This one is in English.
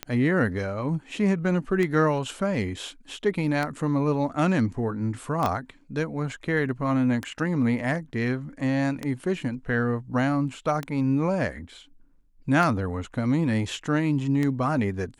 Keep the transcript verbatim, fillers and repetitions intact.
A year ago, she had been a pretty girl's face, sticking out from a little unimportant frock that was carried upon an extremely active and efficient pair of brown stockinged legs. Now there was coming a strange new body that